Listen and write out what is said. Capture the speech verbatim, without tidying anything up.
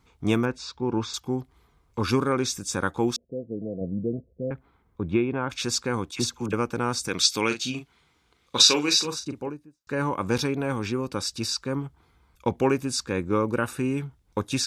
Německu, Rusku, o žurnalistice rakouské, zejména vídeňské, o dějinách českého tisku v devatenáctém století, o souvislosti politického a veřejného života s tiskem, o politické geografii, o tiskové